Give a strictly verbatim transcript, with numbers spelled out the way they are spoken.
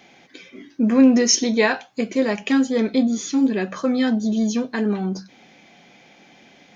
Bundesliga était la quinzième édition de la première division allemande.